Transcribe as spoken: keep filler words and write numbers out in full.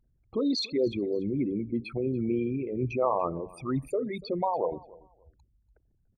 Please schedule a meeting between me and John at three thirty tomorrow.